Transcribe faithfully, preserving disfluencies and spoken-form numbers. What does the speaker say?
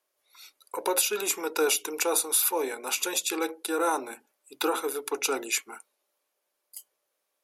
"Opatrzyliśmy też tymczasem swoje, na szczęście lekkie rany i trochę wypoczęliśmy."